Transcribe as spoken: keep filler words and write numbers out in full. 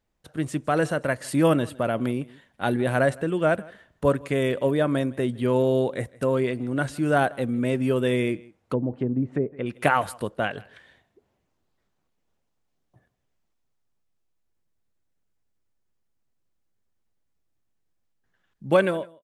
principales atracciones para mí al viajar a este lugar, porque obviamente yo estoy en una ciudad en medio de, como quien dice, el caos total. Bueno,